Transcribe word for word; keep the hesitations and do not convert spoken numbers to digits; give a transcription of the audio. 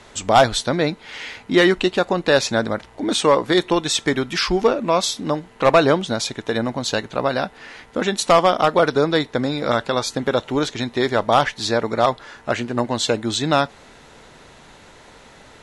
bairros também. E aí o que, que acontece, né, Ademar? Começou a ver todo esse período de chuva, nós não trabalhamos, né, a Secretaria não consegue trabalhar, então a gente estava aguardando aí também aquelas temperaturas que a gente teve abaixo de zero grau, a gente não consegue usinar.